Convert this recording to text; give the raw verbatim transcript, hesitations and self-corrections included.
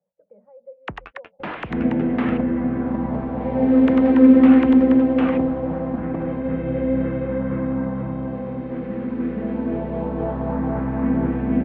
就给他一个